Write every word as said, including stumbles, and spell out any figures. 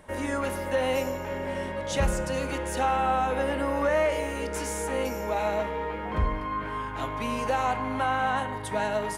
You a thing, just a guitar and a way to sing. Well, I'll be that man who dwells